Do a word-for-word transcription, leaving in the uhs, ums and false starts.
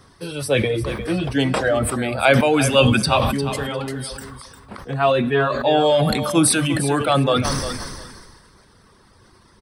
This is just like a, like, this is a dream trailer for me. I've always loved the Top Fuel trailers and how like they're all inclusive. You can work on the